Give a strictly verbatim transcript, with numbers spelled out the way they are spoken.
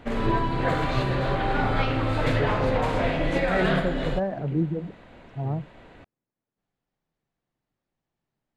पता है अभी जब हाँ